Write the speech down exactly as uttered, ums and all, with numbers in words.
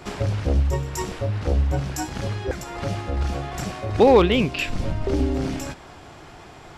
Oh, Link!